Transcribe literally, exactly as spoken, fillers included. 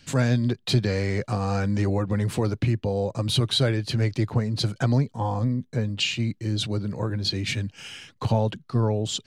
friend today on the award-winning For the People. I'm so excited to make the acquaintance of Emily Ong, and she is with an organization called Girls